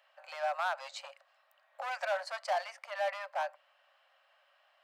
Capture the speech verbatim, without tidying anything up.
લેવામાં આવ્યો છે. કુલ ત્રણસો ચાલીસ ખેલાડીઓએ ભાગ